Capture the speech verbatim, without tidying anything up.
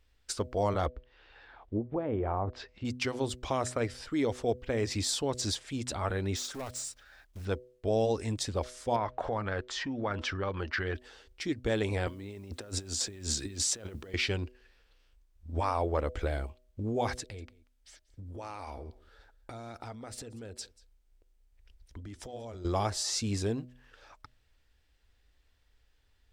the ball up way out. He dribbles past like three or four players. He sorts his feet out and he slots the ball into the far corner, two one to Real Madrid. Jude Bellingham, and he does his, his, his celebration. Wow, what a player. What a wow. Uh, I must admit, before last season,